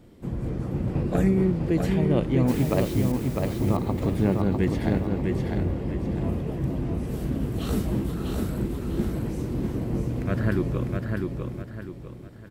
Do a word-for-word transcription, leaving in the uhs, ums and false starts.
哎，被拆了，要用一百星，用一百星啊！阿婆知道真的被拆了，真的被拆了，被拆了。他太鲁狗，他太鲁狗，他太鲁狗，他太。